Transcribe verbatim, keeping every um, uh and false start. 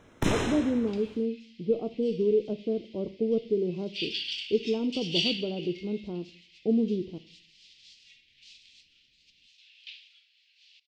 عقبہ بن معیط نے جو اپنے زور اثر اور قوت کے لحاظ سے اسلام کا بہت بڑا دشمن تھا، اموی تھا۔